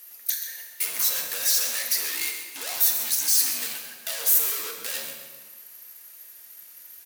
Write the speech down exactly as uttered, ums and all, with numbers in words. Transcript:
In clandestine activity, he often used the pseudonym El Feo Ben.